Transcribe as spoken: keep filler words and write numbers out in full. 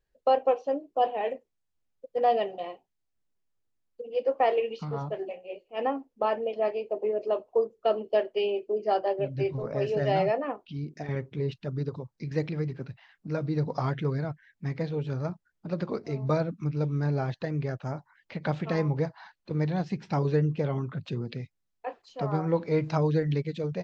पर पर्सन पर हेड कितना करना है, तो ये तो पहले डिस्कस हाँ कर लेंगे, है ना। बाद में जाके कभी मतलब कोई कम कर दे कोई ज्यादा कर दे देखो तो वही हो ऐसा है ना जाएगा ना। कि एटलीस्ट अभी देखो एग्जैक्टली वही दिक्कत है। मतलब अभी देखो आठ लोग है ना, मैं क्या सोच रहा था, मतलब देखो एक हाँ बार मतलब मैं लास्ट टाइम गया था, खैर काफी टाइम हाँ। हो गया, तो मेरे ना सिक्स थाउजेंड के अराउंड खर्चे हुए थे। तो अच्छा। अभी हम लोग एट थाउजेंड लेके चलते,